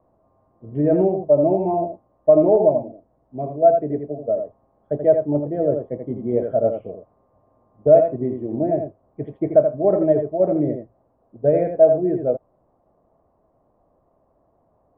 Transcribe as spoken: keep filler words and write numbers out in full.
Взглянув по-новому, могла перепугать, хотя смотрелась как идея хорошо. Дать резюме и в стихотворной форме, да это вызов.